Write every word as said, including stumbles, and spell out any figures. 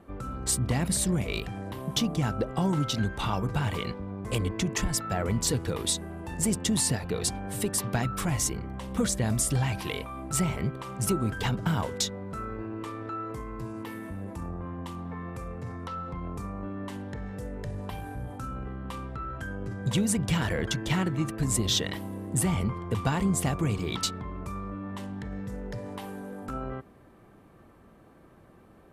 Step three. Take out the original power button and the two transparent circles. These two circles fix by pressing. Push them slightly, then they will come out. Use a cutter to cut this position, then the button separated.